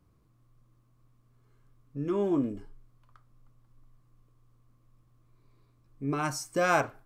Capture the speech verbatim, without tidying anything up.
نون. مصدر